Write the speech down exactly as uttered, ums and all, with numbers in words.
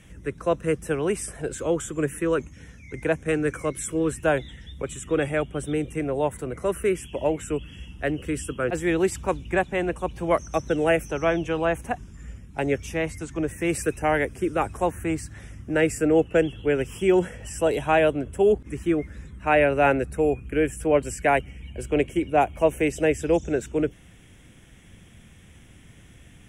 the club head to release. It's also going to feel like the grip end of the club slows down, which is going to help us maintain the loft on the club face, but also increase the bounce. As we release club grip end of the club to work up and left around your left hip, and your chest is going to face the target. Keep that club face nice and open, where the heel is slightly higher than the toe, the heel higher than the toe, grooves towards the sky. It's going to keep that club face nice and open. It's going to